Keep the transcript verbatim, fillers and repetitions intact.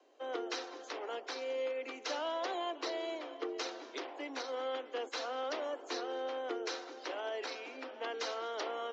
सोना केड़ी जादे इतना दसा यारी नला